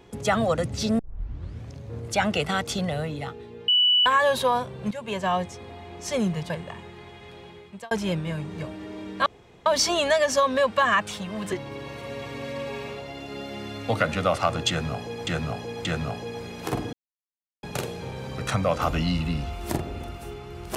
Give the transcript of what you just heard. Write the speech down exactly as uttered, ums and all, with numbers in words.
讲我的经，讲给他听而已啊。他就说你就别着急，是你的未来，你着急也没有用。然后我心里那个时候没有办法体悟这。我感觉到他的煎熬，煎熬，煎熬。会看到他的毅力。